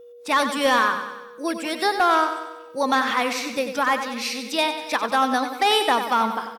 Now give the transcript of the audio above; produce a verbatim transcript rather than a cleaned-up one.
将军啊，我觉得呢，我们还是得抓紧时间找到能飞的方法，